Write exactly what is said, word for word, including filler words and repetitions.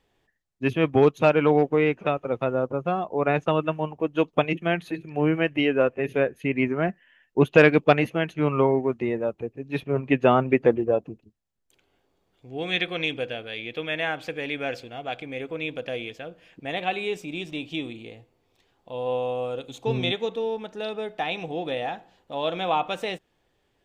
जिसमें बहुत सारे लोगों को एक साथ रखा जाता था, और ऐसा मतलब उनको जो पनिशमेंट्स इस मूवी में दिए जाते हैं, इस सीरीज में, उस तरह के पनिशमेंट्स भी उन लोगों को दिए जाते थे जिसमें उनकी जान भी चली जाती थी। वो मेरे को नहीं पता भाई, ये तो मैंने आपसे पहली बार सुना, बाकी मेरे को नहीं पता ये सब। मैंने खाली ये सीरीज़ देखी हुई है, और उसको हम्म। मेरे को तो मतलब टाइम हो गया, और मैं वापस से